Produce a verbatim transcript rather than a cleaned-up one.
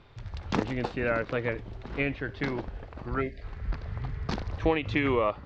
As you can see there, it's like an inch or two group. twenty-two uh,